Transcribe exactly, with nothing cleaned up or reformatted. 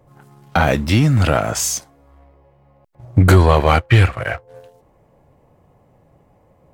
Один раз. Глава первая.